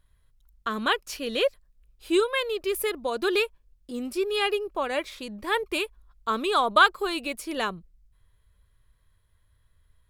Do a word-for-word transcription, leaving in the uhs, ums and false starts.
আমার ছেলের হিউম্যানিটিসের বদলে ইঞ্জিনিয়ারিং পড়ার সিদ্ধান্তে আমি অবাক হয়ে গেছিলাম!